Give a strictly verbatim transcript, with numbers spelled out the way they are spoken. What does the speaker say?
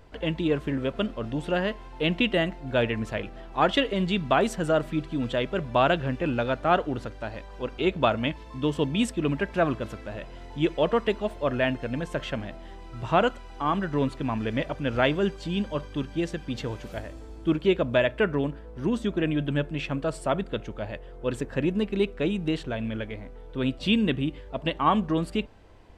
Anti airfield weapon और दूसरा है anti tank guided missile. Archer NG बाईस हज़ार फीट की ऊंचाई पर बारह घंटे लगातार उड़ सकता है और एक बार में दो सौ बीस किलोमीटर ट्रैवल कर सकता है। ये ऑटो टेक ऑफ और लैंड करने में सक्षम है। भारत आर्म्ड ड्रोन्स के मामले में अपने राइवल चीन और तुर्की से पीछे हो चुका है। तुर्की का बैरक्टर ड्रोन रूस यूक्रेन युद्ध में अपनी क्षमता साबित कर चुका है और इसे खरीदने के लिए कई देश लाइन में लगे हैं। तो वहीं चीन ने भी अपने आर्म्ड ड्रोन्स की